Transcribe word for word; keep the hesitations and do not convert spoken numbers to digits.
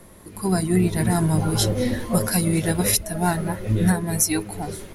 ko bayurira ari amabuye, bakayurira bafite abana nta mazi yo kunywa.